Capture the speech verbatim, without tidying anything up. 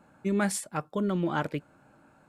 Ini Mas, aku nemu artikel